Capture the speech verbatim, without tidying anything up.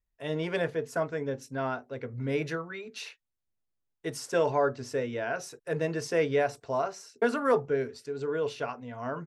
And even if it's something that's not like a major reach, it's still hard to say yes. And then to say yes plus, there's a real boost. It was a real shot in the arm.